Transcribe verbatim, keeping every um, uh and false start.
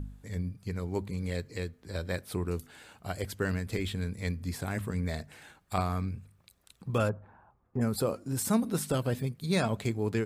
and you know, looking at, at uh, that sort of uh, experimentation and, and deciphering that. Um, but, you know, so some of the stuff I think, yeah, okay, well, there,